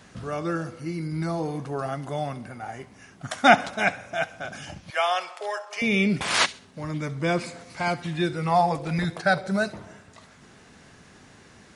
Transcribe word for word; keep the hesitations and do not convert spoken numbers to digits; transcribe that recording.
Brother, he knows where I'm going tonight. John fourteen, one of the best passages in all of the New Testament.